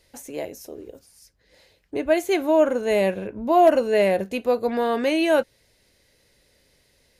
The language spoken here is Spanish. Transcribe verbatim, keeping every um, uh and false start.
hacía eso, Dios. Me parece border, border, tipo como medio...